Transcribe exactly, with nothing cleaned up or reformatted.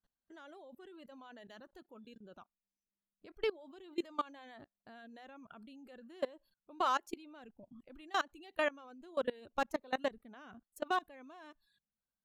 ஆனாலும் ஒவ்வொரு விதமான நிறத்தை கொண்டிருந்ததாம். எப்படி ஒவ்வொரு விதமான நிறம் அப்படிங்கிறது ரொம்ப ஆச்சரியமா இருக்கும். எப்படின்னா திங்கக்கிழமை வந்து ஒரு பச்சை கலர்ல இருக்குன்னா செவ்வாய்க்கிழமை